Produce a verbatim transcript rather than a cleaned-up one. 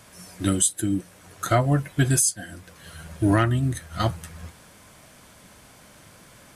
Those two, covered with the sand, running up